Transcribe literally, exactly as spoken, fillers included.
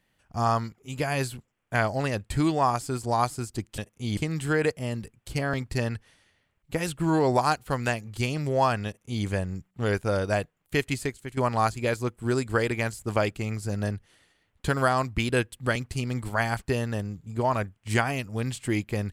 Um, you guys uh, only had two losses, losses to Kindred and Carrington. You guys grew a lot from that game one, even with uh, that fifty-six fifty-one loss. You guys looked really great against the Vikings, and then turn around, beat a ranked team in Grafton, and you go on a giant win streak. And